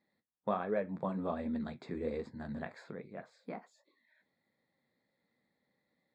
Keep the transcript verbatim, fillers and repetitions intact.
Well, I read one volume in like two days and then the next three, yes. Yes.